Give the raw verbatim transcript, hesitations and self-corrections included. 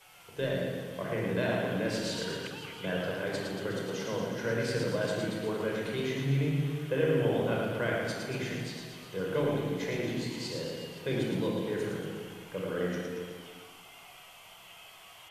Then, are handed out when necessary. Mattituck High School Principal Sean Petretti said at last week's Board of Education meeting that everyone will have to practice patience. There are going to be changes, he said. Things will look different. Governor Andrew.